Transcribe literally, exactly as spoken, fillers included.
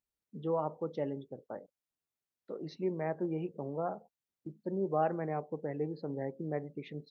जो आपको चैलेंज कर पाए। तो इसलिए मैं तो यही कहूँगा, इतनी बार मैंने आपको पहले भी समझाया कि मेडिटेशन